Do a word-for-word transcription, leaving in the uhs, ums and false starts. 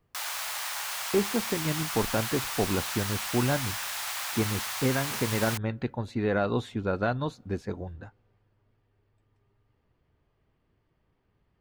Estas tenían importantes poblaciones fulani, quienes eran generalmente considerados ciudadanos de segunda.